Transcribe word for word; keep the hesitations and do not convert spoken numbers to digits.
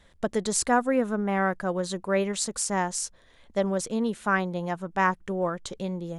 but the discovery of America was a greater success than was any finding of a back door to India.